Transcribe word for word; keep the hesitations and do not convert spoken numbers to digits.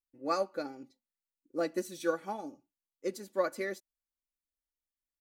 welcomed, like this is your home. It just brought tears